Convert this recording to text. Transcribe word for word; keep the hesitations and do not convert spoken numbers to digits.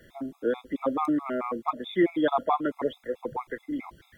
την λαμβάνουν τα δεσία για να πάμε προς το Πολυτεχνείο.